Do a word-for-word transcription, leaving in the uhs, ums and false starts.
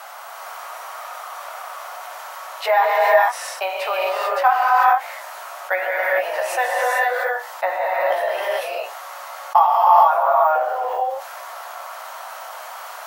Jack into a top, bring your feet to center, and then